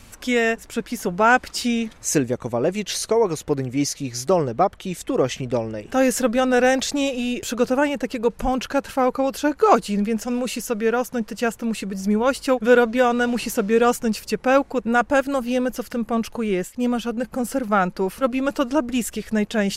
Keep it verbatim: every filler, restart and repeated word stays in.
z przepisu babci. Sylwia Kowalewicz z Koła Gospodyń Wiejskich z Dolne Babki w Turośni Dolnej. To jest robione ręcznie i przygotowanie takiego pączka trwa około trzech godzin, więc on musi sobie rosnąć, to ciasto musi być z miłością wyrobione, musi sobie rosnąć w ciepełku. Na pewno wiemy, co w tym pączku jest. Nie ma żadnych konserwantów. Robimy to dla bliskich najczęściej.